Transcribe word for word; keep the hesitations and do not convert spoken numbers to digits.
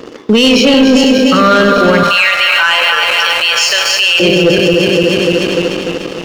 Lesions on or near the eyelid can be associated with